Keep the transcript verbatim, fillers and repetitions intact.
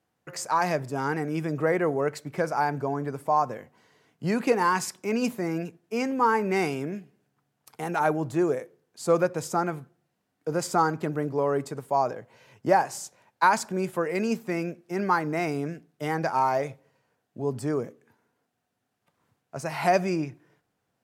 works I have done, and even greater works, because I am going to the Father. You can ask anything in my name, and I will do it, so that the Son of the Son can bring glory to the Father. Yes, ask me for anything in my name, and I will do it. That's a heavy